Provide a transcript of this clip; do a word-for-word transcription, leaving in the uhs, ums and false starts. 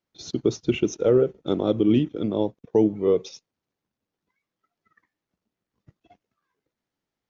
superstitious Arab, and I believe in our proverbs.